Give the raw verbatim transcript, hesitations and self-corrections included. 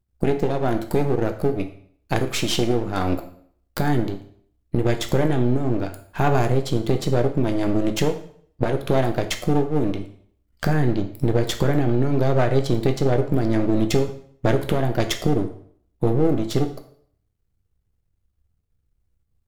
kureetera abantu kwehurira kubi arikushiisha eby'obuhangwa kandi nibakikora na munonga haba hariho ekintu eki barikumanya ngu nikyo barikutwara nka kikuru obundi kandi nibakikora na munonga haba hariho ekintu eki barikumanya ngu nikyo barikutwara nka kikuru obundi kiri